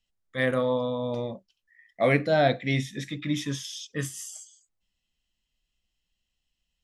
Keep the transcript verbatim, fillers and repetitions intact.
Pero ahorita Chris, es que Chris es, es